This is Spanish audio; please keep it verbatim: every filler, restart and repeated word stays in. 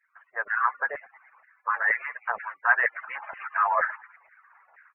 hacia el hambre para ir a montar el mismo ahora.